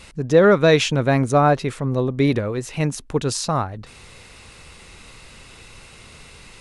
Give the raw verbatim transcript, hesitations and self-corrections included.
The derivation of anxiety from the libido is hence put aside.